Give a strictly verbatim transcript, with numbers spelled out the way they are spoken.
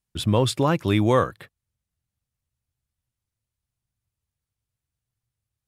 most likely work.